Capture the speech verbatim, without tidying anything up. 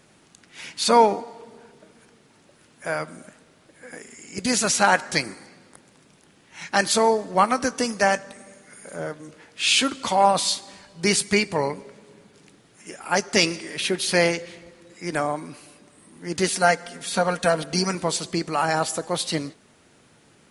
So, um, it is a sad thing. And so one of the things that um, should cause these people, I think, should say, you know, it is like several times demon-possessed people, I ask the question,